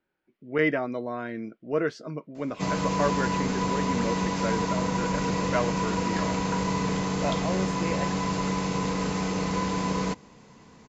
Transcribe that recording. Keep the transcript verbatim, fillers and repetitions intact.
way down the line, what are some, when the, as the hardware changes, what are you most excited about as a, as a developer of V R? Uh, honestly, I